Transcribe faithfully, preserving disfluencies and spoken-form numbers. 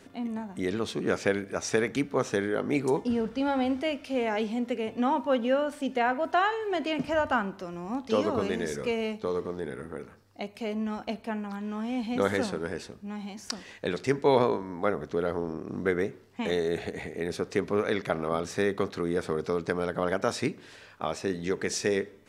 En nada. Y es lo suyo, hacer, hacer equipo, hacer amigos. Y últimamente es que hay gente que, no, pues yo si te hago tal, me tienes que dar tanto, ¿no, tío? Todo con es dinero, que, todo con dinero, es verdad. Es que no, el carnaval no es eso. No es eso, no es eso. No es eso. En los tiempos, bueno, que tú eras un bebé, sí. eh, en esos tiempos el carnaval se construía, sobre todo el tema de la cabalgata, sí, a base, yo que sé,